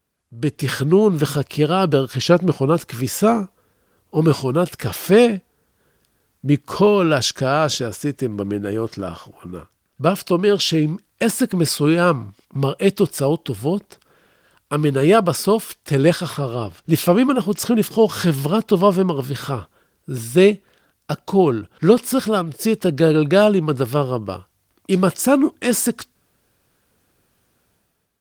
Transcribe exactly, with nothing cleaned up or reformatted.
בתכנון וחקירה ברכישת מכונת כביסה, או מכונת קפה, מכל ההשקעה שעשיתם במניות לאחרונה. באפט אומר שאם עסק מסוים מראה תוצאות טובות, המניה בסוף תלך אחריו. לפעמים אנחנו צריכים לבחור חברה טובה ומרוויחה. זה הכל. לא צריך להמציא את הגלגל עם הדבר הבא. אם מצאנו עסק